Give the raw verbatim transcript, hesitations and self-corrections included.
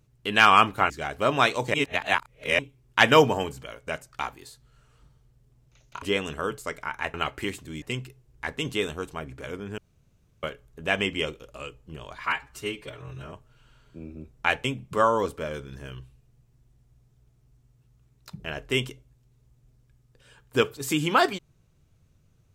And now I'm kind of guys. But I'm like, okay, yeah, yeah, I know Mahomes is better. That's obvious. Jalen Hurts, like, I, I'm not piercing through. You think, I think Jalen Hurts might be better than him. But that may be a, a you know, a hot take. I don't know. Mm-hmm. I think Burrow is better than him. And I think, the see, he might be